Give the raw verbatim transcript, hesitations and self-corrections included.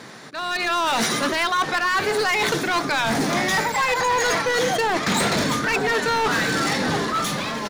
Nou ja, dat hele apparaat is leeggetrokken. Kijk, honderd punten. Kijk nou toch.